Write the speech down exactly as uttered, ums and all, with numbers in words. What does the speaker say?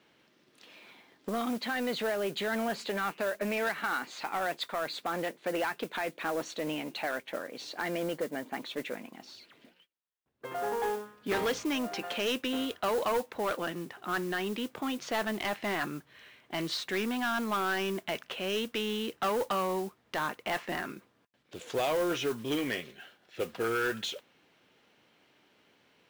Longtime Israeli journalist and author Amira Haas, Haaretz correspondent for the occupied Palestinian territories. I'm Amy Goodman. Thanks for joining us. You're listening to K B O O Portland on ninety point seven F M and streaming online at K B O O dot F M. The flowers are blooming. The birds